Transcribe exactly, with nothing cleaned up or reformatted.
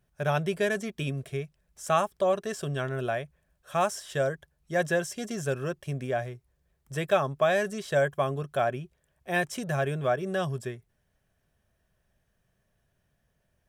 रांदीगर जी टीम खे साफ़ तौर ते सुञाणण लाइ ख़ासि शर्ट या जर्सीअ जी ज़रूरत थींदी आहे, जेका अंपायर जी शर्ट वांगुरु कारी ऐं अछी धारियुनि वारी न हुजे।